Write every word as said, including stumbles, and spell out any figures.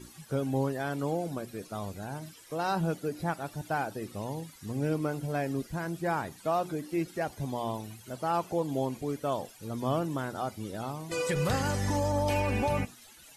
ke moy anu mai te tao ra kla he ke chak akata te ko menge man khlai nu than chai ko ke chi chap thmong la tao kon mon pui to la mon man ot ni a chma kon mon